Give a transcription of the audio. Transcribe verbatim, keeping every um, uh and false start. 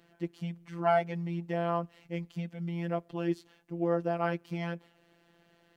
to keep dragging me down and keeping me in a place to where that I can't